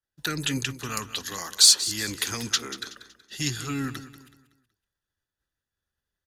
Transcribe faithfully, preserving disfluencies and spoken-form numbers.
Attempting to pull out the rocks he encountered, he heard